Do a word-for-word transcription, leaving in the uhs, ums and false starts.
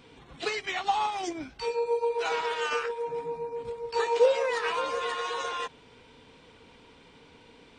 Leave me alone! Ah!